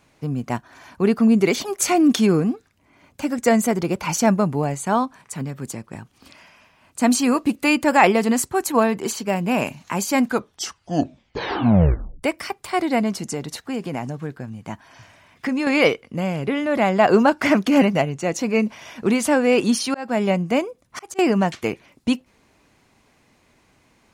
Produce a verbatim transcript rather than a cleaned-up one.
입니다. 우리 국민들의 힘찬 기운 태극전사들에게 다시 한번 모아서 전해보자고요. 잠시 후 빅데이터가 알려주는 스포츠 월드 시간에 아시안컵 축구 대 카타르라는 주제로 축구 얘기 나눠볼 겁니다. 금요일 네 룰루랄라 음악과 함께하는 날이죠. 최근 우리 사회의 이슈와 관련된 화제의 음악들 빅